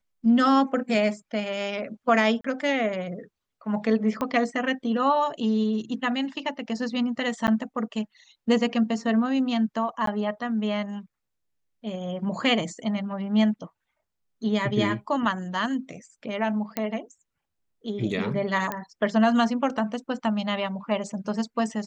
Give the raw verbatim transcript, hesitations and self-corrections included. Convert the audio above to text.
No, porque este, por ahí creo que como que él dijo que él se retiró y, y también fíjate que eso es bien interesante porque desde que empezó el movimiento había también eh, mujeres en el movimiento y había Ujú. comandantes que eran mujeres y, y Ya. de las personas más importantes pues también había mujeres. Entonces pues es